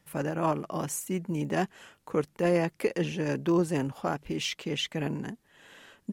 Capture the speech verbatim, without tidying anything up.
فدرال آ سیدنی ده کرده یک ج دوزن خواه پیش کش کرن.